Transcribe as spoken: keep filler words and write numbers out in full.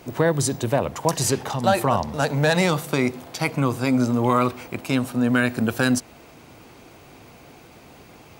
Where was it developed? What does it come like, from? Like many of the techno things in the world, it came from the American defence.